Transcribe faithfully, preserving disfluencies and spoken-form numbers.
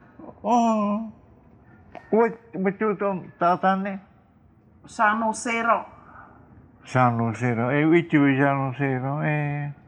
Oh. What what you to tatane? San Lucero. San Lucero. Eh, which is San Lucero? Eh.